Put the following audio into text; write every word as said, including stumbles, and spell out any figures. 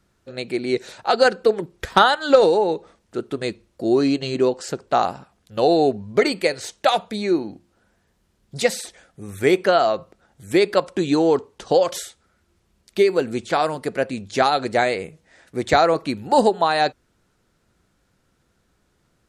کرنے کے لیے اگر تم ٹھان لو تو تمہیں کوئی نہیں روک سکتا. Nobody can stop you. Just wake up. Wake up to your thoughts. کیول وچاروں کے پرتی جاگ جائے. وچاروں کی موہ مایا